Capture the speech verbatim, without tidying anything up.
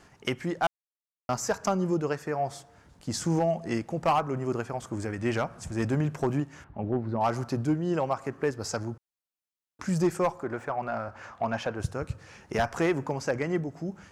Et puis, un certain niveau de référence qui souvent est comparable au niveau de référence que vous avez déjà. Si vous avez deux mille produits, en gros, vous en rajoutez deux mille en marketplace, bah, ça vous coûte plus d'efforts que de le faire en, a, en achat de stock. Et après, vous commencez à gagner beaucoup.